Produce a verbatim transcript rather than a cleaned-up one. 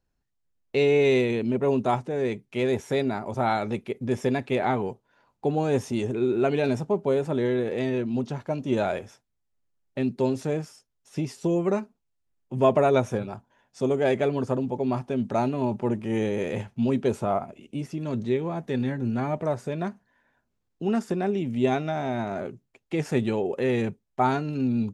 Eh, me preguntaste de qué de cena, o sea, de qué de cena qué hago. ¿Cómo decís? La milanesa pues puede salir en muchas cantidades. Entonces, si sobra, va para la cena. Solo que hay que almorzar un poco más temprano porque es muy pesada. Y si no llego a tener nada para cena, una cena liviana, qué sé yo, eh, pan